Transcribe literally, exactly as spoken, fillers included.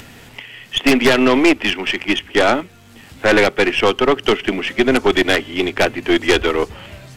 Στην διανομή της μουσικής πια, θα έλεγα περισσότερο, εκτός στη μουσική δεν έχω δει να έχει γίνει κάτι το ιδιαίτερο